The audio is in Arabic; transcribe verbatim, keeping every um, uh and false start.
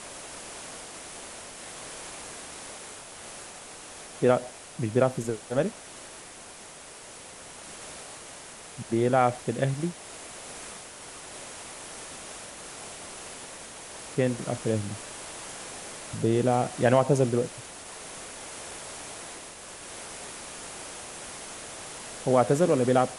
بيلعب مش بيلعب في الزمالك؟ بيلعب في الأهلي؟ كان بيلعب في الأهلي. بيلعب يعني هو اعتزل دلوقتي؟ هو اعتزل ولا بيلعب؟